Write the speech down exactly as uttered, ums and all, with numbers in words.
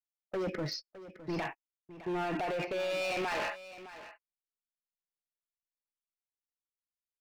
Oye, pues, oye, pues mira, mira, no me parece mal.